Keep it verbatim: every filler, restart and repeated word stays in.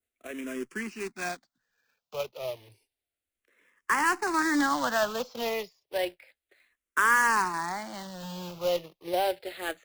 I mean, I appreciate that, but, um... I also want to know what our listeners, like, I would love to have